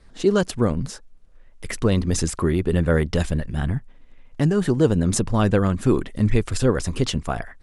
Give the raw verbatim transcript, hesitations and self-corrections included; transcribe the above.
"She lets rooms," explained Missus Greeb in a very definite manner, "and those who live in them supply their own food and pay for service and kitchen fire.